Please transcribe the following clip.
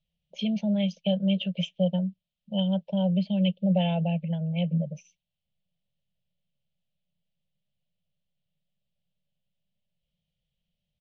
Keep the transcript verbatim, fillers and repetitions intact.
Film sana eşlik etmeyi çok isterim. Ve hatta bir sonrakini beraber planlayabiliriz.